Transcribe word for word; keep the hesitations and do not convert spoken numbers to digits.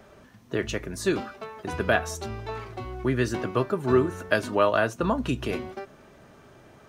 Their chicken soup is the best. We visit the Book of Ruth as well as the Monkey King.